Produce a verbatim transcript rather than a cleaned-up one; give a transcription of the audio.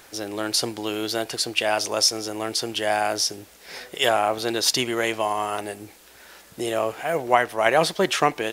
and learned some blues, and I took some jazz lessons and learned some jazz, and yeah, I was into Stevie Ray Vaughan, and you know, I had a wide variety. I also played trumpet